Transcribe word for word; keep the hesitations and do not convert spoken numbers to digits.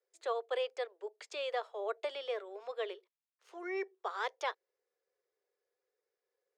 Operator book ചെയ്ത ഹോട്ടലിലെ റൂമുകളിൽ full പാറ്റ.